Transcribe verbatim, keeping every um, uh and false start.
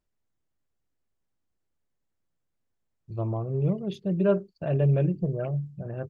Zamanın yok işte biraz eğlenmelisin ya. Yani hep